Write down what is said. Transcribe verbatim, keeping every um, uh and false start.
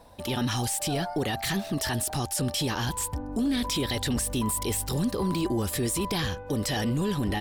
Mit Ihrem Haustier oder Krankentransport zum Tierarzt? UNA Tierrettungsdienst ist rund um die Uhr für Sie da. Unter null